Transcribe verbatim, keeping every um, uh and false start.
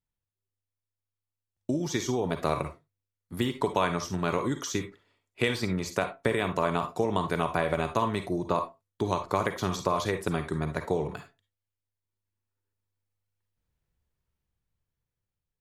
Uusi Suometar. Viikkopainos numero yksi Helsingistä perjantaina kolmantena päivänä tammikuuta tuhatkahdeksansataaseitsemänkymmentäkolme.